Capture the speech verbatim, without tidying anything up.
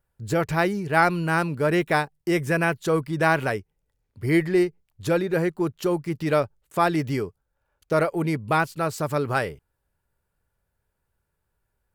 जठाई राम नाम गरेका एकजना चौकीदारलाई भिडले जलिरहेको चौकीतिर फालिदियो तर उनी बाँच्न सफल भए।